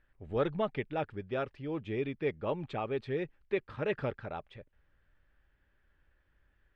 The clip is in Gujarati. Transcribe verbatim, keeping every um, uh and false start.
વર્ગમાં કેટલાક વિદ્યાર્થીઓ જે રીતે ગમ ચાવે છે તે ખરેખર ખરાબ છે.